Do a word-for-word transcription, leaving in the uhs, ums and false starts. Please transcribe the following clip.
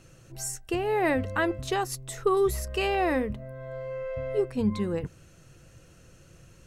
I'm scared. I'm just too scared. You can do it.